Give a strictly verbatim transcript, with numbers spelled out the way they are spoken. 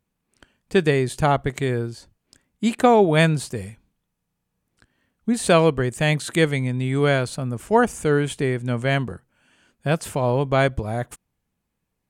Today's topic is Eco Wednesday. We celebrate Thanksgiving in the U S on the fourth Thursday of November. That's followed by Black Friday.